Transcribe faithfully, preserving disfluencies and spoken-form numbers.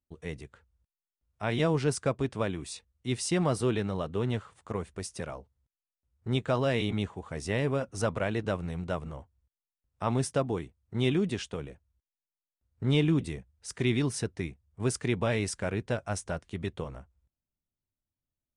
Эдик. А я уже с копыт валюсь, и все мозоли на ладонях в кровь постирал. Николая и Миху хозяева забрали давным-давно. А мы с тобой не люди, что ли? Не люди, скривился ты, выскребая из корыта остатки бетона.